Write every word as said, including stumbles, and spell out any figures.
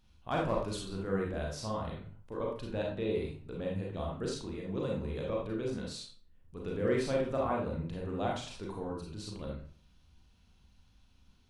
I thought this was a very bad sign, for up to that day the men had gone briskly and willingly about their business, but the very sight of the island had relaxed the cords of discipline.